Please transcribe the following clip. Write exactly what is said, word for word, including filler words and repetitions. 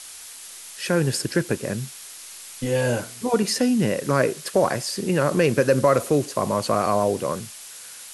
showing us the drip again. Yeah. I've already seen it, like, twice, you know what I mean? But then by the fourth time, I was like, oh, hold on.